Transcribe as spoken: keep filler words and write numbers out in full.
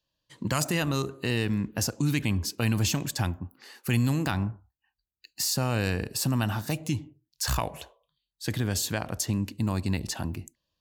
Men der er også det her med øh, altså udviklings- og innovationstanken. Fordi nogle gange, så, øh, så når man har rigtig travlt, så kan det være svært at tænke en original tanke.